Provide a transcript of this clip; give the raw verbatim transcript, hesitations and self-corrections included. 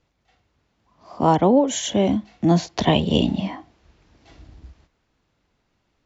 хорошее настроение